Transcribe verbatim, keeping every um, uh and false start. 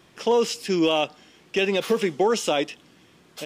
close to uh, getting a perfect bore sight.